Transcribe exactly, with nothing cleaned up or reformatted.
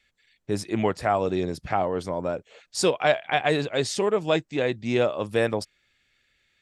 his immortality and his powers and all that. So I I I sort of like the idea of Vandal